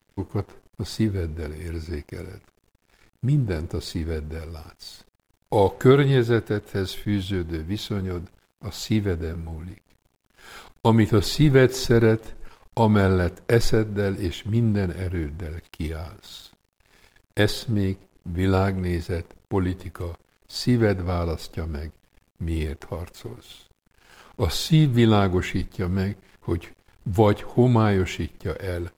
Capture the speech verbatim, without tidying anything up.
a szíveddel érzékeled. Mindent a szíveddel látsz. A környezetedhez fűződő viszonyod a szíveden múlik. Amit a szíved szeret, amellett eszeddel és minden erőddel kiállsz. Eszmék, világnézet, politika, szíved választja meg, miért harcolsz. A szív világosítja meg, hogy vagy homályosítja el,